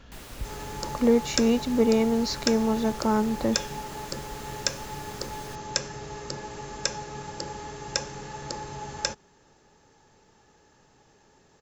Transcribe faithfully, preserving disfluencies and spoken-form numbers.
включить бременские музыканты